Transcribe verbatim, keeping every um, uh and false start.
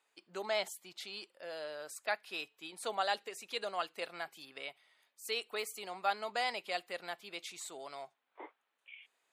domestici, eh, scacchetti, insomma si chiedono alternative. Se questi non vanno bene, che alternative ci sono?